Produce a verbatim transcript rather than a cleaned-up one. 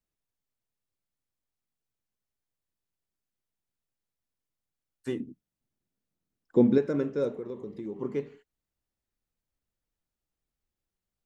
Sí, completamente de acuerdo contigo, porque